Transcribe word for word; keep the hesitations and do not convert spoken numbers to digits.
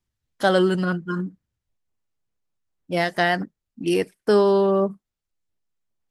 Kalau lu nonton, ya kan? Gitu.